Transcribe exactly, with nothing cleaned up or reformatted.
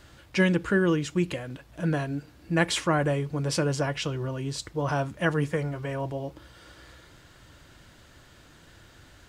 during the pre-release weekend, and then next Friday, when the set is actually released, we'll have everything available